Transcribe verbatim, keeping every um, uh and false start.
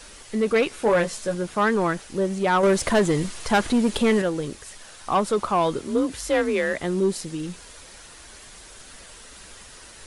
In the great forests of the far north lives Yowler's cousin, Tufty the Canada lynx, also called Loup Cervier and Lucivee.